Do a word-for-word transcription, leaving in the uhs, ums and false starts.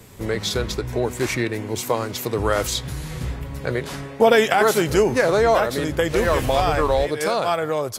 It makes sense that poor officiating was fines for the refs. I mean, well, they actually refs, do. Yeah, they are. Actually, I mean, they do. They are monitored all the time. Monitored all the time.